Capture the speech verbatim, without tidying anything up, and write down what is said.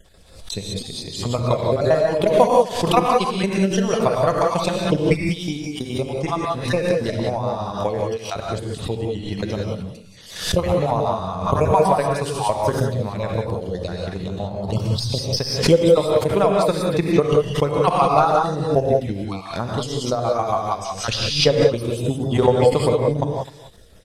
Sì, sì, sì, sì, sono d'accordo. Eh, purtroppo, purtroppo i clienti non c'è nulla da fare, però quando siamo colpiti che emotivamente andiamo a poi fare questo tipo di ragionamenti. Proviamo a, proviamo a fare questo sforzo e continuare a proporre, dai, vediamo. Io per fortuna questo tipo di qualcuno parla un po' più, anche sulla scia di questo studio, ho visto qualcuno